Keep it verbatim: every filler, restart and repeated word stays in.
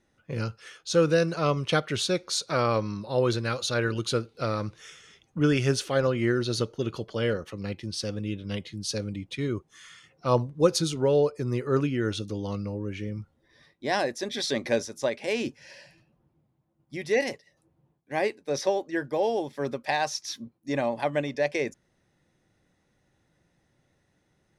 Yeah. So then, um, chapter six, um, Always an Outsider, looks at um, really his final years as a political player from nineteen seventy to nineteen seventy-two. Um, what's his role in the early years of the Lon Nol regime? Yeah, it's interesting because it's like, hey, you did it, right? This whole your goal for the past, you know, how many decades